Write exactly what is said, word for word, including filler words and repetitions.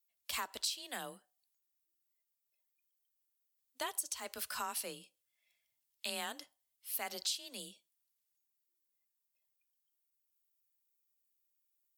Cappuccino. That's a type of coffee. And fettuccine.